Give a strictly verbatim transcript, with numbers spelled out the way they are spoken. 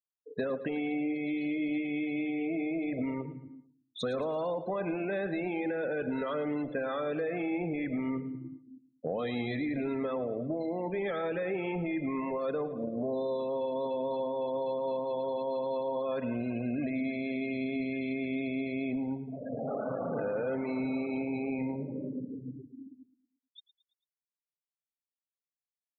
مستقيم صراط الذين أنعمت عليهم غير المغضوب عليهم ولا الضالين آمين.